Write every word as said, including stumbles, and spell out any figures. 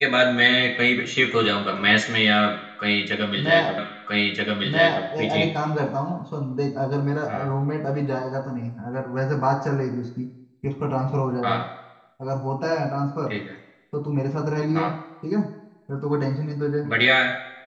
के बाद मैं कहीं पे शिफ्ट हो जाऊंगा मैस में या कहीं जगह मिल मैं जाएगा कहीं जगह मिल मैं जाएगा ए- पीजी। एक काम करता हूँ, सुन देख, अगर मेरा हाँ रूममेट अभी जाएगा तो नहीं, अगर वैसे बात चल रही थी उसकी कि उसको ट्रांसफर हो जाएगा, हाँ अगर होता है ट्रांसफर ठीक है। तो तू मेरे साथ रह लियो। हाँ ठीक है, फिर तो कोई टेंशन नहीं तुझे। बढ़िया है।